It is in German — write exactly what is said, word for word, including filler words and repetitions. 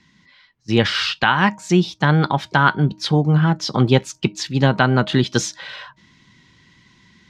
sehr stark sich dann auf Daten bezogen hat. Und jetzt gibt's wieder dann natürlich das